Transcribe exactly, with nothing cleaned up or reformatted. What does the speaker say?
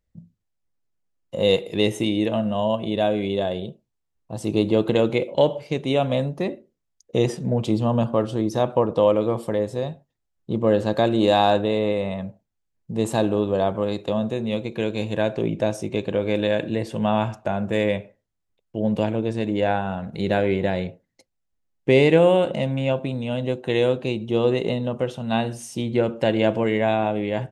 eh, decidir o no ir a vivir ahí. Así que yo creo que objetivamente es muchísimo mejor Suiza por todo lo que ofrece y por esa calidad de, de salud, ¿verdad? Porque tengo entendido que creo que es gratuita, así que creo que le, le suma bastante puntos a lo que sería ir a vivir ahí. Pero en mi opinión, yo creo que yo de- en lo personal sí yo optaría por ir a vivir a